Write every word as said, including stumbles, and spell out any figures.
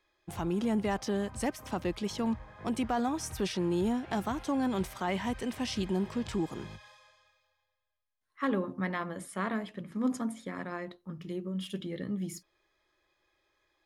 Familienwerte, Selbstverwirklichung und die Balance zwischen Nähe, Erwartungen und Freiheit in verschiedenen Kulturen. Hallo, mein Name ist Sarah, ich bin fünfundzwanzig Jahre alt und lebe und studiere in Wiesbaden.